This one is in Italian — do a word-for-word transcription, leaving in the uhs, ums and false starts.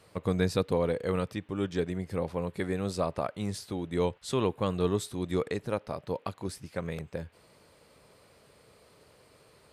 Il condensatore è una tipologia di microfono che viene usata in studio solo quando lo studio è trattato acusticamente.